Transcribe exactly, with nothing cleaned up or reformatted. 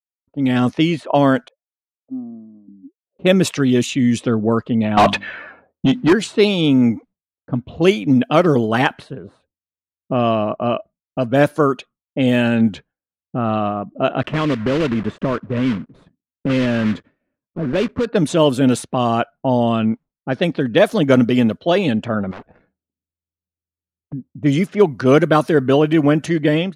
working out. These aren't um, chemistry issues they're working out. You're seeing complete and utter lapses uh, uh, of effort and uh, accountability to start games. And they put themselves in a spot on, I think they're definitely going to be in the play-in tournament. Do you feel good about their ability to win two games?